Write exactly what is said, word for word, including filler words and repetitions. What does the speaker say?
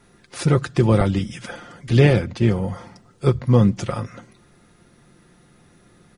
frukt i våra liv, glädje och uppmuntran.